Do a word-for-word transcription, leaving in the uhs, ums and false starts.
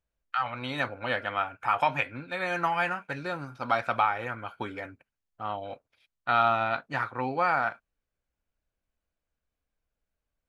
อ่าวันนี้เนี่ยผมก็อยากจะมาถามความเห็นเล็กๆน้อยๆเนาะเป็นเรื่องสบายๆที่มาคุยกันเอาอ่าอยากรู้ว่า